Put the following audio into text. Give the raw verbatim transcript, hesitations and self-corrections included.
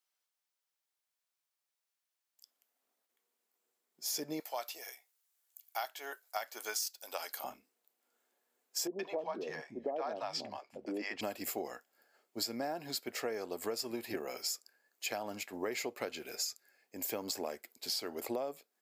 Sidney Poitier, actor, activist, and icon. Sidney Poitier, who died last month at the age of ninety-four, was a man whose portrayal of resolute heroes challenged racial prejudice in films like To Sir with Love